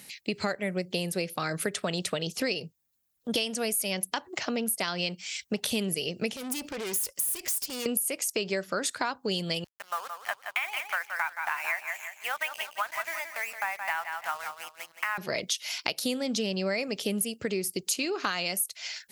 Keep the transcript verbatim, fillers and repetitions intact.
We partnered with Gainesway Farm for twenty twenty-three. Gainesway stands up-and-coming stallion, McKinsey. McKinsey produced sixteen six-figure first-crop weanlings, the most of any first-crop sire, yielding a one hundred thirty-five thousand dollars weanling average. At Keeneland January, McKinsey produced the two highest